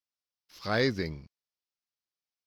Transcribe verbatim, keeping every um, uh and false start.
Freising